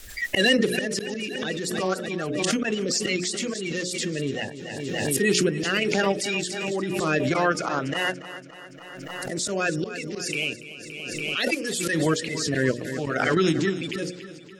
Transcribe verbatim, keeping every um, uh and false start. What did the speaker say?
And then defensively, I just thought, you know, too many mistakes, too many this, too many that. Finished with nine penalties, forty-five yards on that. And so I look at this game. I think this was a worst-case scenario for Florida. I really do, because